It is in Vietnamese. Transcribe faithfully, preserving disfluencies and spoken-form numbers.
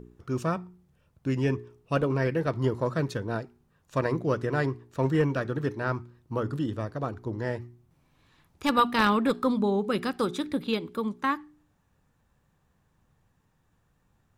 tư pháp. Tuy nhiên, hoạt động này đang gặp nhiều khó khăn trở ngại. Phản ánh của Tiến Anh, phóng viên Đài Tiếng nói Việt Nam, mời quý vị và các bạn cùng nghe. Theo báo cáo được công bố bởi các tổ chức thực hiện công tác